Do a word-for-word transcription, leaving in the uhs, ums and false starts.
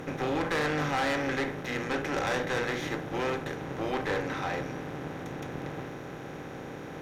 Bodenheim liegt die mittelalterliche Burg Bodenheim.